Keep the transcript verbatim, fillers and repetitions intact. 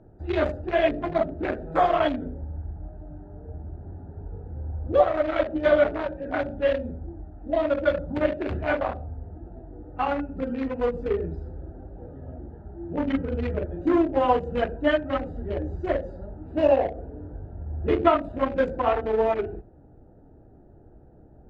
Sie stehen auf der Zahn! What an idea it has been! One of the greatest ever! Unbelievable saves. Would you believe it? Two balls left, ten runs to get. Six, four. He comes from this part of the world.